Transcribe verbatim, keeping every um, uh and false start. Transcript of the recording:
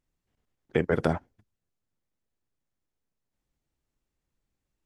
Es verdad.